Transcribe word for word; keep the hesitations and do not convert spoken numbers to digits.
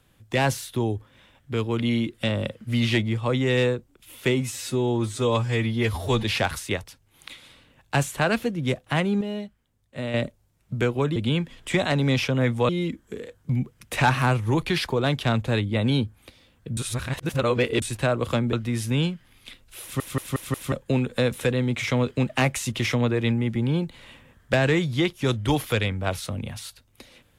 دست و به قولی ویژگی های فیس و ظاهری خود شخصیت. از طرف دیگه انیمه به قولی بگیم توی انیمیشن های والی تحرکش کلن کمتره، یعنی تر به ابسیتر بخوایم به دیزنی فر فر فر فر اون فریمی که شما اون عکسی که شما دارین میبینین برای یک یا دو فریم بر ثانیه است.